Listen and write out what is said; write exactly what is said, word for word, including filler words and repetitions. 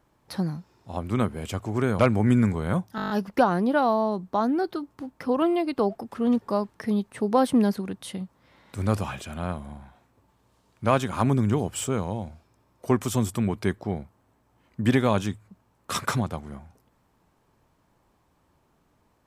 전화. 아, 누나 왜 자꾸 그래요? 날 못 믿는 거예요? 아, 그게 아니라 만나도 뭐 결혼 얘기도 없고 그러니까 괜히 조바심 나서 그렇지. 누나도 알잖아요. 나 아직 아무 능력 없어요. 골프 선수도 못 됐고 미래가 아직 캄캄하다고요.